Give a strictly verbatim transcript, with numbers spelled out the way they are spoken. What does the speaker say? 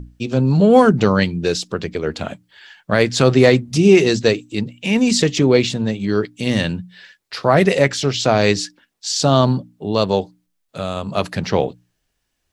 even more during this particular time, right? So the idea is that in any situation that you're in, try to exercise some level um, of control.